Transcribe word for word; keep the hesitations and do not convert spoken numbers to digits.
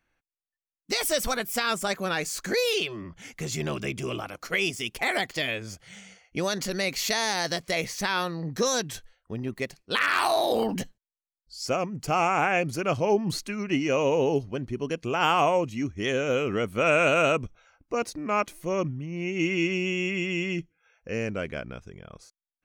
This is what it sounds like when I scream, because you know they do a lot of crazy characters. You want to make sure that they sound good when you get loud. Sometimes in a home studio, when people get loud, you hear reverb, but not for me. And I got nothing else.